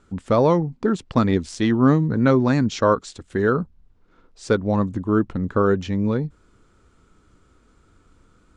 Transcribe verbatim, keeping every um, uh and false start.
"Old fellow, there's plenty of sea room and no land sharks to fear," said one of the group encouragingly.